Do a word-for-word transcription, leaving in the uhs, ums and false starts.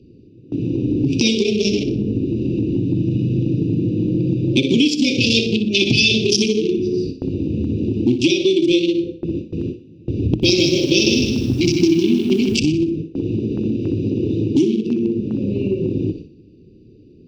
A política parlamentar o diabo ele vem para roubar, destruir e mentir.